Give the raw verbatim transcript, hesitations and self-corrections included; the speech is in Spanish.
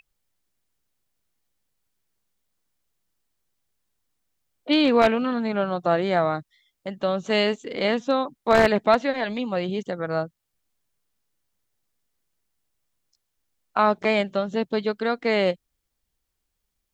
Sí, igual uno no ni lo notaría, va. Entonces, eso, pues el espacio es el mismo, dijiste, ¿verdad? Ah, ok, entonces, pues yo creo que